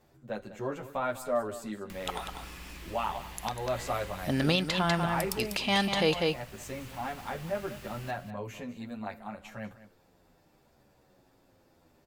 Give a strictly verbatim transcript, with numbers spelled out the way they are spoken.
that the Georgia five-star receiver made. Wow, on the left sideline. In the meantime, you can take... At the same time, I've never done that motion even like on a trampoline.